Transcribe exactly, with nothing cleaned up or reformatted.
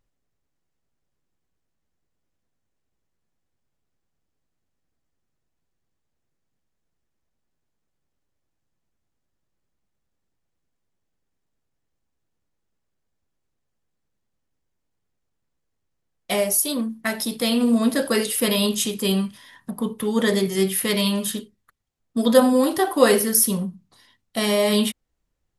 É, sim, aqui tem muita coisa diferente, tem a cultura deles é diferente, muda muita coisa, assim.